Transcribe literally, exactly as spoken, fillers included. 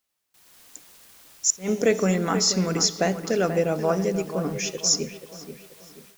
Sempre con il massimo rispetto e la vera voglia di conoscersi.